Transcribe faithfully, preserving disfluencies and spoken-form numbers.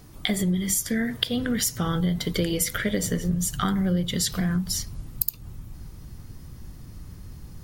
As a minister, King responded to deist criticisms on religious grounds.